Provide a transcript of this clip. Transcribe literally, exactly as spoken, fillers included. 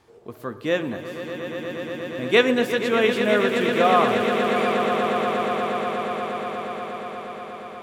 with forgiveness and giving the situation over to God.